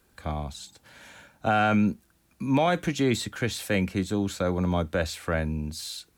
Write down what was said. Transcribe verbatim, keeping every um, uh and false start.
cast. Um, my producer, Chris Fink, who's also one of my best friends,